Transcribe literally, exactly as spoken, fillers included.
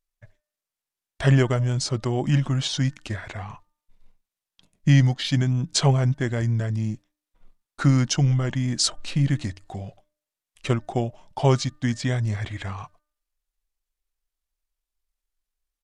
달려가면서도 읽을 수 있게 하라. 이 묵시는 정한 때가 있나니 그 종말이 속히 이르겠고 결코 거짓되지 아니하리라.